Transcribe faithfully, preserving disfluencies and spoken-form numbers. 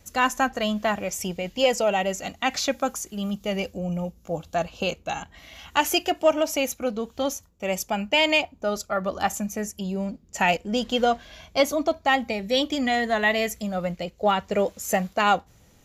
gasta treinta, recibe diez dólares en Extra Bucks, límite de uno por tarjeta. Así que por los seis productos, tres Pantene, dos Herbal Essences y un Tide líquido, es un total de veintinueve dólares y noventa y cuatro centavos.